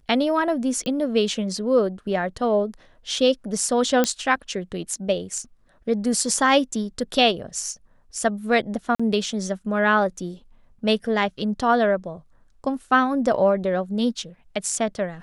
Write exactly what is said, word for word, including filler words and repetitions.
Any one of these innovations would, we are told, shake the social structure to its base, reduce society to chaos, subvert the foundations of morality, make life intolerable, confound the order of nature, et cetera.